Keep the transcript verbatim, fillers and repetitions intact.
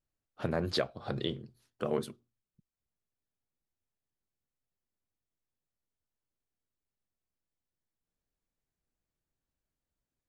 很难嚼，很硬，不知道为什么。